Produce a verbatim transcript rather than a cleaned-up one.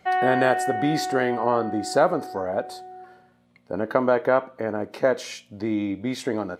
and that's the B string on the seventh fret. Then I come back up and I catch the B string on the